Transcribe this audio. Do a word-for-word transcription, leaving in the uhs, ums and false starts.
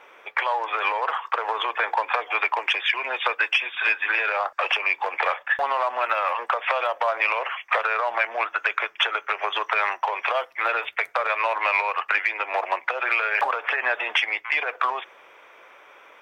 clauzelor prevăzute în contractul de concesiune s-a decis rezilierea acelui contract. Unul la mână, încasarea banilor, care erau mai mult decât cele prevăzute în contract, nerespectarea normelor privind înmormântările, curățenia din cimitire, plus